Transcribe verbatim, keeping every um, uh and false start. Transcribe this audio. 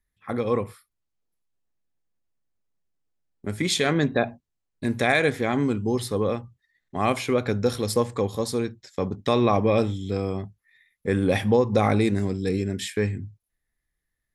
حاجة قرف. مفيش يا عم. انت انت عارف يا عم البورصة بقى، معرفش بقى كانت داخلة صفقة وخسرت، فبتطلع بقى ال... الإحباط ده علينا ولا ايه؟ انا مش فاهم.